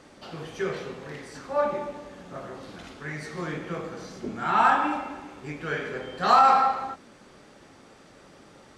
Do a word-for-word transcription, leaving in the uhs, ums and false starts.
То все, что происходит вокруг нас, происходит только с нами и только так,